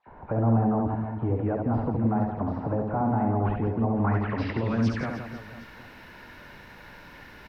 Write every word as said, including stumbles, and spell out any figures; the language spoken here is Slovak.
Fenoménom je viacnásobným majstrom sveta, najnovšie znovu majstrom Slovenska.